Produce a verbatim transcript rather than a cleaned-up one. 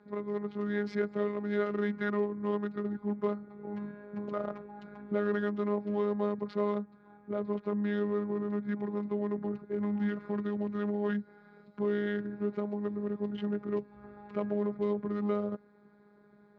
audiencia hasta la mañana, reitero nuevamente las disculpas. La, la garganta no fue la semana pasada, las dos también, buenas noches, y por tanto, bueno, pues en un día fuerte como tenemos hoy, pues no estamos en las mejores condiciones, pero tampoco nos podemos perder la